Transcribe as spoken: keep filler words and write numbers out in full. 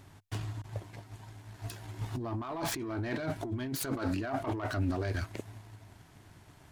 La mala filanera comença a vetllar per la Candelera.